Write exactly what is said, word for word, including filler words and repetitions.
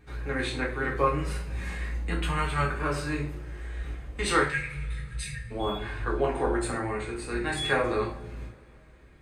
Animation decorator buttons. Yep, twenty hundred round capacity. He's right there. One, or one core root center one, I should say. Nice cow though.